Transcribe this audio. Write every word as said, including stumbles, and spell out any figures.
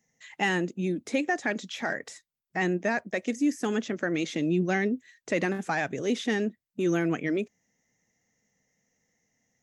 And you take that time to chart, and that, that gives you so much information. You learn to identify ovulation, you learn what your